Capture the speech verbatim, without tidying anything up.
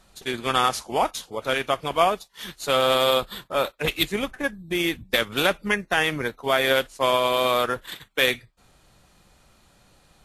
So he's going to ask what? What are you talking about? So uh, if you look at the development time required for Peg,